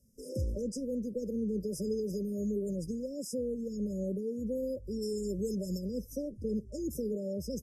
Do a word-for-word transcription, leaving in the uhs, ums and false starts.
ocho y veinticuatro minutos, saludos de nuevo, muy buenos días. Soy Ana Oreiro y vuelve a amanecer con once grados.